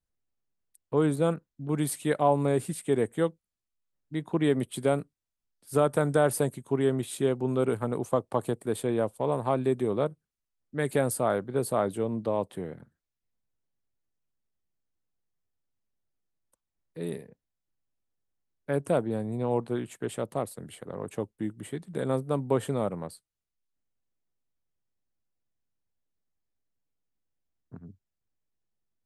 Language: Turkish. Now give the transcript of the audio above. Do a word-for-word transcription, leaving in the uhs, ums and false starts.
O yüzden bu riski almaya hiç gerek yok. Bir kuru yemişçiden zaten dersen ki kuru yemişçiye bunları hani ufak paketle şey yap falan hallediyorlar. Mekan sahibi de sadece onu dağıtıyor yani. E, e tabii yani yine orada üç beş atarsın bir şeyler. O çok büyük bir şey değil de en azından başın ağrımaz. Hı hı.